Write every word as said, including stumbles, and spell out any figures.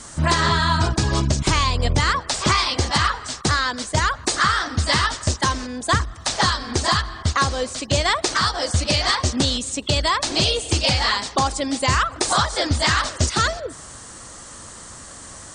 Proud. Hang about. Hang about. Arms out. Arms out. Thumbs up. Thumbs up. Elbows together. Elbows together. Knees together. Knees together. Bottoms out. Bottoms out.